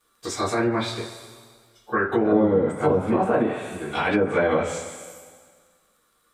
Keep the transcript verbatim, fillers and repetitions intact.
刺さりまして、これごほん、そうです、まさに。ありがとうございます。